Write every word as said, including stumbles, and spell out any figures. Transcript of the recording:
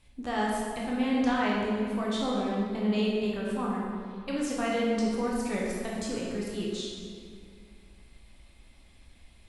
Thus, if a man died leaving four children and an eight-acre farm, it was divided into four strips of two acres each.